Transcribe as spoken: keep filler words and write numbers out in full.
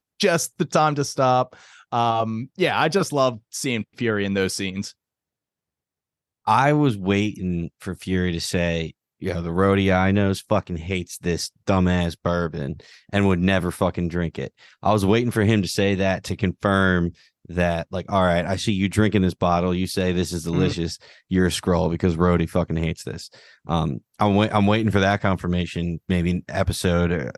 just the time to stop. Um, yeah, I just love seeing Fury in those scenes. I was waiting for Fury to say, you know, the roadie I knows fucking hates this dumbass bourbon and would never fucking drink it. I was waiting for him to say that to confirm that, like, all right, I see you drinking this bottle. You say this is delicious. Mm. You're a Skrull because Rhodey fucking hates this. Um, I'm, wait- I'm waiting for that confirmation, maybe episode